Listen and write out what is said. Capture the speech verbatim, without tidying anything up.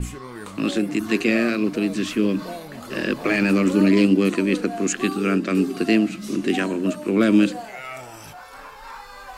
en el sentit de que l'utilització plena d'una llengua que havia estat proscrita durant tant de temps plantejava alguns problemes.